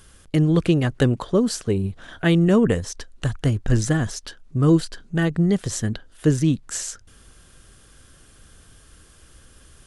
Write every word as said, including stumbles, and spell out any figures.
In looking at them closely, I noticed that they possessed most magnificent physiques.